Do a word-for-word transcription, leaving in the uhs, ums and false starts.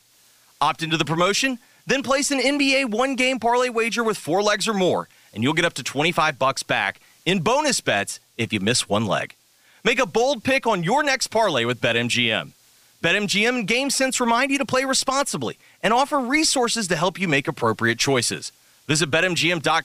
Opt into the promotion? Then place an N B A one-game parlay wager with four legs or more, and you'll get up to twenty-five bucks back in bonus bets if you miss one leg. Make a bold pick on your next parlay with BetMGM. BetMGM and GameSense remind you to play responsibly and offer resources to help you make appropriate choices. Visit Bet M G M dot